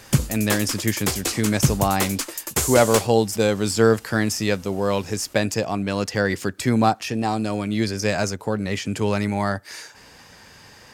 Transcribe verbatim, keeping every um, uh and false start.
and their institutions are too misaligned. Whoever holds the reserve currency of the world has spent it on military for too much, and now no one uses it as a coordination tool anymore.